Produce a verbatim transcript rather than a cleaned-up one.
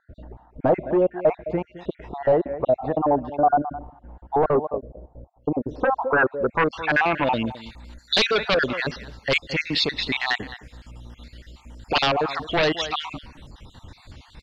May fifth, eighteen sixty-eight, by General John Logan. He was celebrated the first time on May the thirtieth, eighteen sixty-eight. Flowers are placed on